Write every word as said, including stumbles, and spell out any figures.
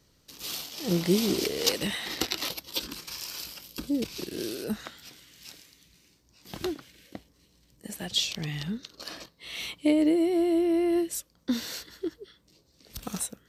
Good. Ooh. Is that shrimp? It is. Awesome.